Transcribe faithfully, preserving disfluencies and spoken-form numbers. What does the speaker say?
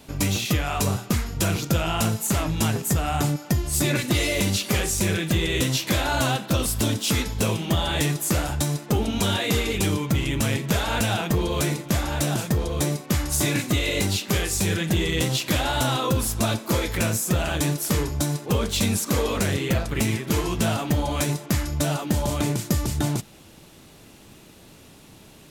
Обещала дождаться мальца. Сердечко, сердечко, то стучит, то мается у моей любимой, дорогой, дорогой. Сердечко, сердечко, успокой красавицу, очень скоро я приду домой, домой.